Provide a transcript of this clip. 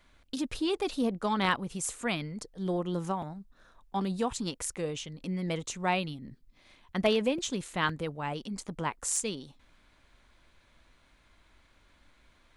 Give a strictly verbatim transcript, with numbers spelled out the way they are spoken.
It appeared that he had gone out with his friend, Lord Lavant, on a yachting excursion in the Mediterranean, and they eventually found their way into the Black Sea.